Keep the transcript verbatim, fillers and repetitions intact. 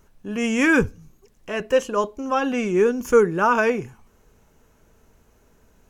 Lyu. Etter slåtten var Lyun full av høy.